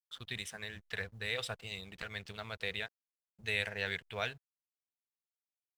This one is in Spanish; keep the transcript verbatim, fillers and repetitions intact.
se utilizan el tres D, o sea, tienen literalmente una materia de realidad virtual